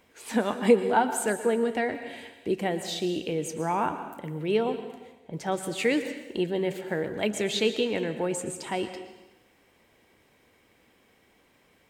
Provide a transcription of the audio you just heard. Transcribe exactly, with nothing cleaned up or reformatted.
So I love circling with her because she is raw and real and tells the truth, even if her legs are shaking and her voice is tight.